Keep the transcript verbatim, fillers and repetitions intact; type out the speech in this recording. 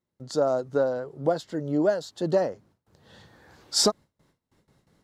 uh, the western U S today. Some